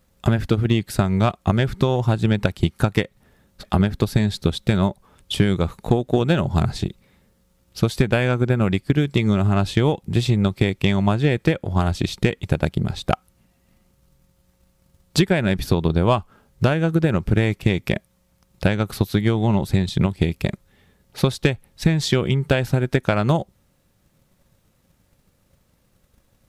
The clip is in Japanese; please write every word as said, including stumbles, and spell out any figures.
アメフトフリークさんがアメフトを始めたきっかけ、アメフト選手としての中学高校でのお話、そして大学でのリクルーティングの話を自身の経験を交えてお話ししていただきました。次回のエピソードでは大学でのプレー経験、大学卒業後の選手の経験、そして選手を引退されてからの